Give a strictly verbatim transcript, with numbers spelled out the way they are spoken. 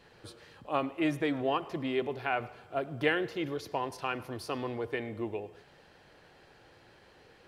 um, is they want to be able to have uh, guaranteed response time from someone within Google.